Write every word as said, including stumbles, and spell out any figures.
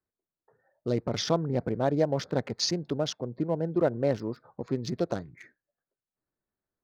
La hipersòmnia primària mostra aquests símptomes contínuament durant mesos o fins i tot anys.